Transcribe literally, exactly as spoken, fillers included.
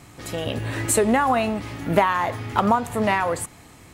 So knowing that a month from now or